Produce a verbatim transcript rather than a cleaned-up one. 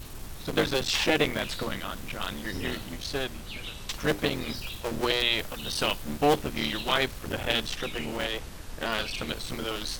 So there's a shedding that's going on, John. You're, you're, you said stripping away of the self. And both of you, your wife for the head, stripping away uh, some, some of those